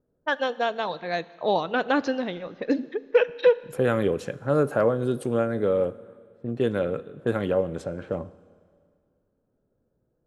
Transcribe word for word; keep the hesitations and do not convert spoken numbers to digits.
那那那那我大概哇，那那真的很有钱，非常有钱。他在台湾就是住在那个新店的非常遥远的山上。